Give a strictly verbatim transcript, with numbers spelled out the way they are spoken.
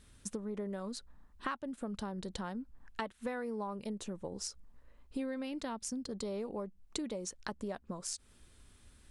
as the reader knows, happened from time to time, at very long intervals. He remained absent a day or two days at the utmost.